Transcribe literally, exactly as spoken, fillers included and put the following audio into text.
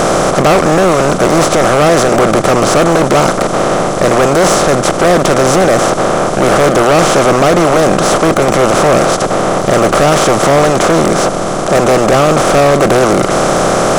About noon, the eastern horizon would become suddenly black, and when this had spread to the zenith, we heard the rush of a mighty wind sweeping through the forest, and the crash of falling trees, and then down fell the deluge.